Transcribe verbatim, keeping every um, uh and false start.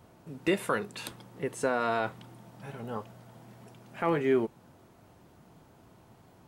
different. It's, uh, I don't know. How would you